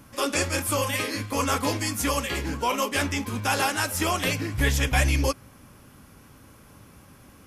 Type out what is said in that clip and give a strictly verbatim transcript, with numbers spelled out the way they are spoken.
Tante persone con la convinzione vogliono pianti in tutta la nazione, cresce bene in